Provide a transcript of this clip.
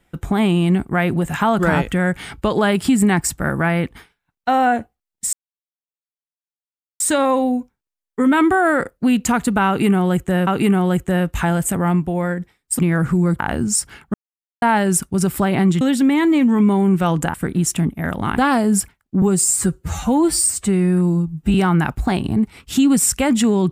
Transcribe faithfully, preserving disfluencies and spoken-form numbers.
the plane, right, with a helicopter, right. but like he's an expert, right? Uh, so remember we talked about, you know, like the, you know, like the pilots that were on board near who were as Valdez was a flight engineer. There's a man named Ramon Valdez for Eastern Airlines. Valdez was supposed to be on that plane. He was scheduled